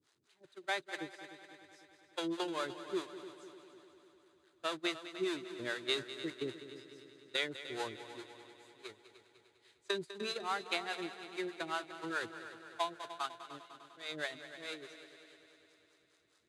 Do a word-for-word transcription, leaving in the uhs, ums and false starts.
To records, the Lord rules. But with you there is forgiveness, therefore you are here. Since we are gathered to hear God's word, call upon Him in prayer and praise,